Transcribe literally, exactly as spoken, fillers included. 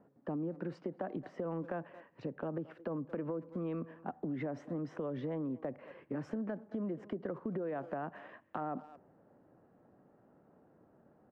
Tam je prostě ta ypsilonka, řekla bych, v tom prvotním a úžasném složení. Tak já jsem nad tím vždycky trochu dojata a